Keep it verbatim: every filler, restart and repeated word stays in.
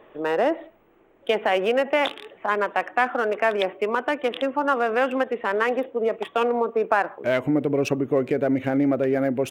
μέρες και θα γίνεται σε ανατακτά χρονικά διαστήματα και σύμφωνα βεβαίως με τις ανάγκες που διαπιστώνουμε ότι υπάρχουν. Έχουμε το προσωπικό και τα μηχανήματα για να υποστηρίξουμε